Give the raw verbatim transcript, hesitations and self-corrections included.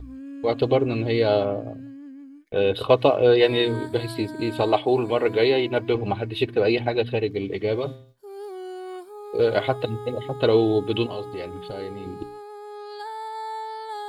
واعتبرنا ان هي آه، خطأ، آه، يعني بحيث يص- يصلحوه المرة الجاية، ينبهوا ما حدش يكتب أي حاجة خارج الإجابة، آه، حتى حتى لو بدون قصد يعني، فيعني